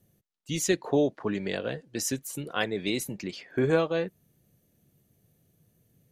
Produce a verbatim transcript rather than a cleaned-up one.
Diese Copolymere besitzen eine wesentlich höhere